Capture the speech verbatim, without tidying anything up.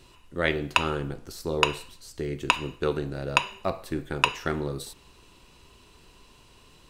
right in time at the slower stages when building that up, up to kind of a tremolo.